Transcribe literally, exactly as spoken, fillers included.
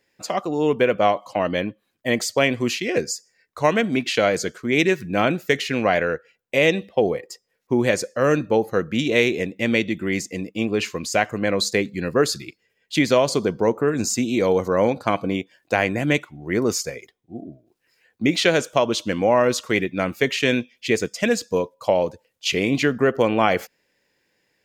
talk a little bit about Carmen and explain who she is. Carmen Miksha is a creative nonfiction writer and poet who has earned both her B A and M A degrees in English from Sacramento State University. She's also the broker and C E O of her own company, Dynamic Real Estate. Ooh. Miksha has published memoirs, created nonfiction. She has a tennis book called Change Your Grip on Life.